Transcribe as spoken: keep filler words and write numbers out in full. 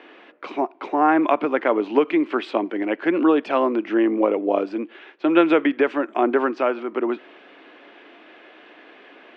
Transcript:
cl- climb up it like I was looking for something, and I couldn't really tell in the dream what it was. And sometimes I'd be different on different sides of it, but it was